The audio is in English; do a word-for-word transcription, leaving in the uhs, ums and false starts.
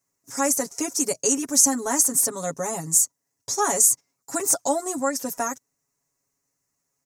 priced at fifty to eighty percent less than similar brands. Plus, Quince only works with factories